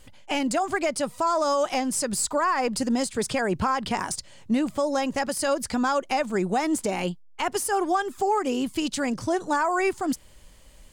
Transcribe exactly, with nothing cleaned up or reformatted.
And don't forget to follow and subscribe to the Mistress Carrie podcast. New full-length episodes come out every Wednesday. Episode one forty featuring Clint Lowry from